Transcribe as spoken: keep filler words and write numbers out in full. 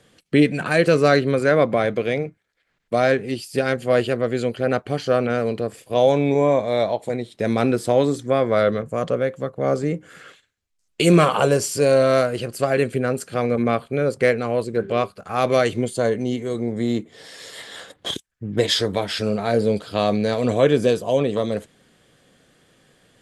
späten Alter, sage ich mal, selber beibringen, weil ich sie einfach, ich einfach wie so ein kleiner Pascha, ne, unter Frauen nur, äh, auch wenn ich der Mann des Hauses war, weil mein Vater weg war quasi. Immer alles, äh, ich habe zwar all den Finanzkram gemacht, ne, das Geld nach Hause gebracht, aber ich musste halt nie irgendwie Wäsche waschen und all so ein Kram, ne? Und heute selbst auch nicht, weil meine